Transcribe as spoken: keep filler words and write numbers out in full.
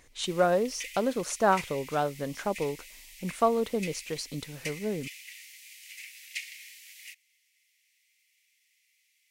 She rose, a little startled rather than troubled, and followed her mistress into her room.